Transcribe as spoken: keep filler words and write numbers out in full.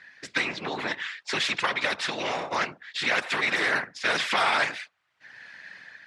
things moving. So she probably got two on. She got three there. So that's five.